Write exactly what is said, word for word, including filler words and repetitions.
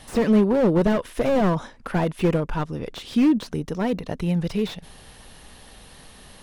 "Certainly will, without fail," cried Fyodor Pavlovitch, hugely delighted at the invitation.